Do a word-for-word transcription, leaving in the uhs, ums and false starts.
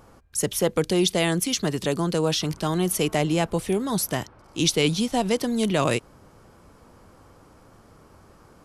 Sepse për të ishte e rëndësishme të tregonte Washingtonit se Italia po firmoste, ishte e gjitha vetëm një lojë.